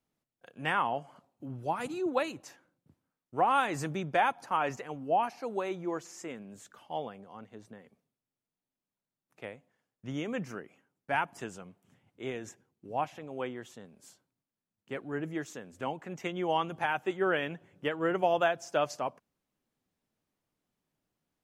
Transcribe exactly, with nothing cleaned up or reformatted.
Now, why do you wait? Rise and be baptized and wash away your sins, calling on his name. Okay? The imagery, baptism, is washing away your sins. Get rid of your sins. Don't continue on the path that you're in. Get rid of all that stuff. Stop